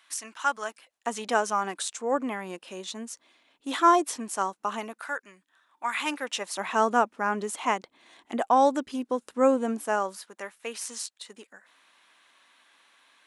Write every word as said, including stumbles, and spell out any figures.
In public, as he does on extraordinary occasions, he hides himself behind a curtain, or handkerchiefs are held up round his head, and all the people throw themselves with their faces to the earth.